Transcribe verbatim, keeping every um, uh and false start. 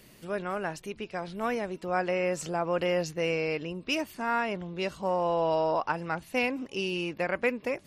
Bueno, las típicas, ¿no? y habituales labores de limpieza en un viejo almacén y de repente